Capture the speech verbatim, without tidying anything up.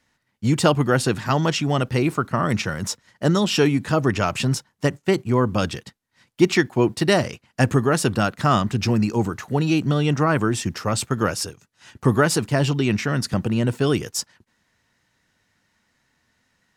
You tell Progressive how much you want to pay for car insurance, and they'll show you coverage options that fit your budget. Get your quote today at Progressive dot com to join the over twenty-eight million drivers who trust Progressive. Progressive Casualty Insurance Company and Affiliates.